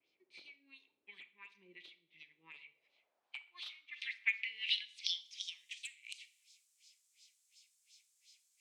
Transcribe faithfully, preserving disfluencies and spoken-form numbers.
Continually has made a change in your life. It will change your perspective in a small to large way.